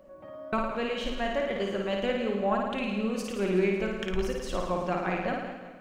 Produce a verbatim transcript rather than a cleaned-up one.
Stock valuation method, it is the method you want to use to evaluate the closing stock of the item.